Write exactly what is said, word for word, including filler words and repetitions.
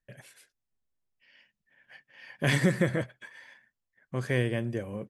โอเคกันเดี๋ยว